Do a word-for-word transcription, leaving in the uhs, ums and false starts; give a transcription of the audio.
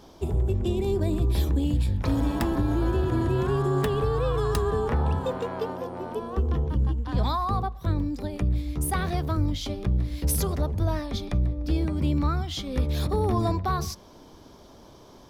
On va prendre sa revanche sur la plage du dimanche où l'on passe